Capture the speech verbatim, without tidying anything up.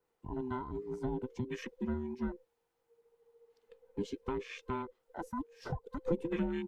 Ama hızı oldukça düşük bir oyuncu. Beşiktaş'ta aslında çok da kötü bir oyuncu.